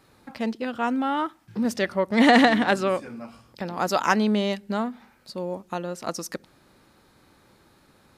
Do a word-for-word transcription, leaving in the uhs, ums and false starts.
Kennt ihr Ranma? Müsst ihr gucken. Also, genau, also Anime, ne? So alles. Also es gibt